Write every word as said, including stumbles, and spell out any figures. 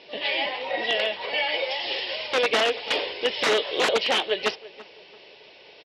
Yeah. Here we go. This little, little chap that just